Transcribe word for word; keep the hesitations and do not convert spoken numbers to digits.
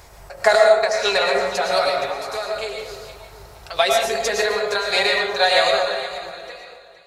Corona టెస్టులు నిర్వహించాను అనేది. వాస్తవానికి వైసీపీకి చెందిన మంత్రి వేరే మంత్రి ఎవరు